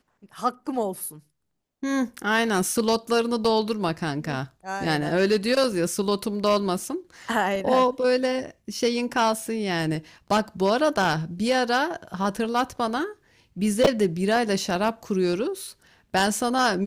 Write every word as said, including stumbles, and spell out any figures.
Hakkım olsun. Hı, aynen slotlarını doldurma kanka. Yani Aynen. öyle diyoruz ya slotum dolmasın. Aynen. O böyle şeyin kalsın yani. Bak bu arada bir ara hatırlat bana biz evde birayla şarap kuruyoruz. Ben sana